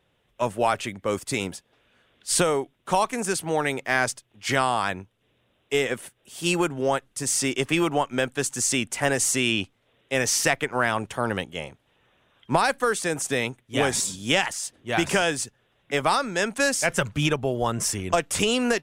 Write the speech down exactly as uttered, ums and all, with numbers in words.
of watching both teams. So Calkins this morning asked John if he would want to see if he would want Memphis to see Tennessee in a second round tournament game. My first instinct yes. was yes, yes, because if I'm Memphis, that's a beatable one seed. A team that